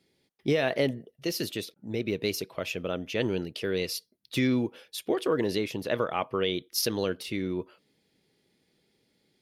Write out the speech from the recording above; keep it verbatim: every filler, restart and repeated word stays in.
Yeah. And this is just maybe a basic question, but I'm genuinely curious. Do sports organizations ever operate similar to